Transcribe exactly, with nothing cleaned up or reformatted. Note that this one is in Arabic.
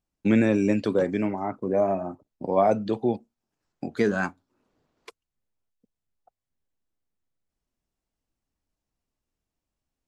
من اللي انتوا جايبينه معاكوا ده وقدكوا وكده يعني.